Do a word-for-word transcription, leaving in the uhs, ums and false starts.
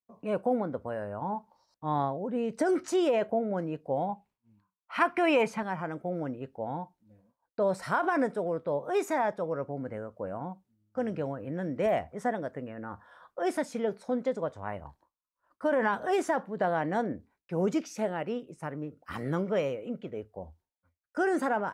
예, 공무원도 보여요. 어, 우리 정치에 공무원이 있고, 학교에 생활하는 공무원이 있고, 또 사업하는 쪽으로 또 의사 쪽으로 보면 되겠고요. 그런 경우가 있는데, 이 사람 같은 경우는 의사 실력 손재주가 좋아요. 그러나 의사보다는 교직 생활이 이 사람이 맞는 거예요. 인기도 있고. 그런 사람은